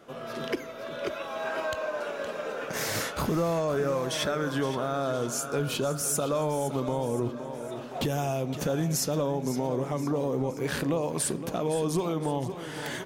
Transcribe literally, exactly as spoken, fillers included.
خدایا شب جمعه است، امشب سلام ما رو، گرمترین سلام ما رو همراه با اخلاص و تواضع ما